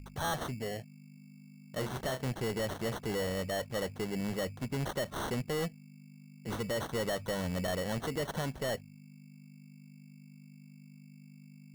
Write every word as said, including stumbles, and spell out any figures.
Possible. I was talking to a guest yesterday about productivity, and he's like, keeping stuff simple is the best way I got done about it. And I said, that's complex.